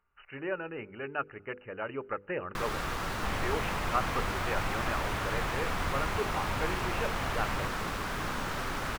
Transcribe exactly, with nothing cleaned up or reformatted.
Australian અને ઇંગ્લેન્ડના cricket ખેલાડીઓ પ્રત્યે અણગમો. તેઓ શંકાસ્પદ રીતે અન્યોને આઉટ કરે છે, પરંતુ માસ્ટરિંગ વિશે વિચાર કરે છે.